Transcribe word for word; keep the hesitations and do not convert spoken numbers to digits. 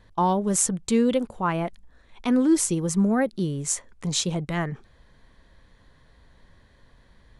All was subdued and quiet, and Lucy was more at ease than she had been.